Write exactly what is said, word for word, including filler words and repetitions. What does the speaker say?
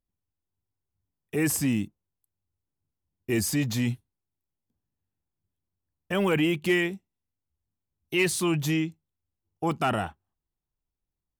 Esi esi ji. Enwere ike ịsụ ji ụtara